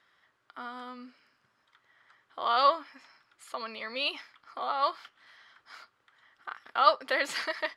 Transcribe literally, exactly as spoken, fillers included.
Um, hello? Someone near me? Hello? Oh, there's